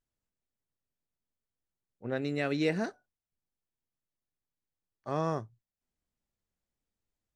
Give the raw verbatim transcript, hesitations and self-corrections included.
¿Una niña vieja? Ah,